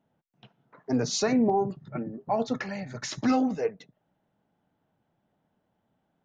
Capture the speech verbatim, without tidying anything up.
In the same month, an autoclave exploded.